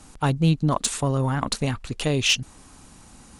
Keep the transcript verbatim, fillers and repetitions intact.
I need not follow out the application.